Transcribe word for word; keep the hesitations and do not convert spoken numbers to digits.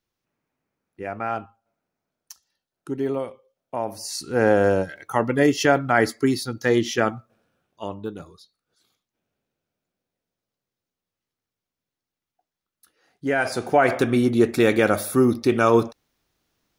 Yeah, man. Good deal of uh, carbonation, nice presentation on the nose. Yeah, so quite immediately I get a fruity note.